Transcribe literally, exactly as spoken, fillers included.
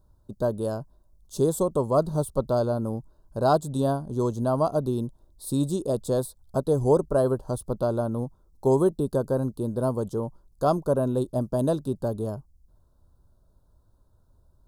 ਕੀਤਾ ਗਿਆ। ਛੇ ਸੌ ਤੋਂ ਵੱਧ ਹਸਪਤਾਲਾਂ ਨੂੰ ਰਾਜ ਦੀਆਂ ਯੋਜਨਾਵਾਂ ਅਧੀਨ ਸੀ ਜੀ ਐੱਚ ਐੱਸ ਅਤੇ ਹੋਰ ਪ੍ਰਾਈਵੇਟ ਹਸਪਤਾਲਾਂ ਨੂੰ ਕੋਵਿਡ ਟੀਕਾਕਰਨ ਕੇਂਦਰਾਂ ਵਜੋਂ ਕੰਮ ਕਰਨ ਲਈ ਐਮਪੈਨਲ ਕੀਤਾ ਗਿਆ।